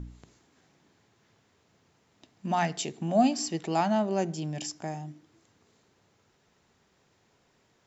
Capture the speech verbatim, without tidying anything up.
мальчик мой светлана владимирская